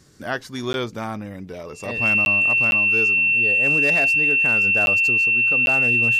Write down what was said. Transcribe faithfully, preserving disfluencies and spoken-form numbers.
actually lives down there in Dallas. I and, plan on I plan on visiting him. Yeah, and they have sneaker cons in Dallas too. So we come down there, you're gonna